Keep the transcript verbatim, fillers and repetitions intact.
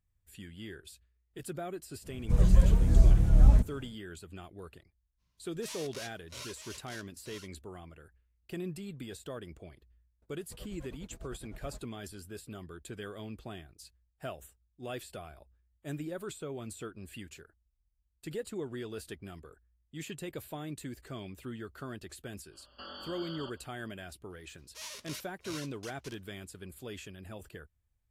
few years. It's about its sustaining potentially twenty, thirty years of not working. So this old adage, this retirement savings barometer, can indeed be a starting point, but it's key that each person customizes this number to their own plans, health, lifestyle, and the ever so uncertain future. To get to a realistic number, you should take a fine-tooth comb through your current expenses, throw in your retirement aspirations, and factor in the rapid advance of inflation and healthcare.